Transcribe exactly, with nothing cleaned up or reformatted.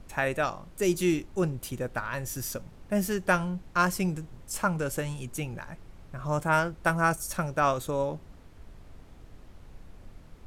猜到这一句问题的答案是什么。但是当阿信的唱的声音一进来，然后他当他唱到说